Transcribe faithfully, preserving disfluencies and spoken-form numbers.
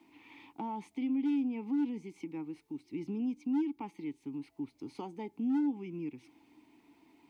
стремление выразить себя в искусстве, изменить мир посредством искусства, создать новый мир искусства.